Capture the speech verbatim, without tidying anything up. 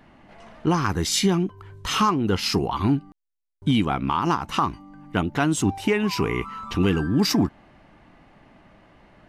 辣的香，烫的爽。一碗麻辣烫让甘肃天水成为了无数